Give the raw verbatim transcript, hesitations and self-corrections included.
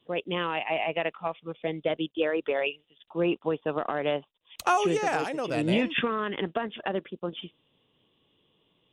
right now, I, I got a call from a friend, Debbie Derryberry, who's this great voiceover artist. Oh, yeah, I know that name. Neutron and a bunch of other people. And she's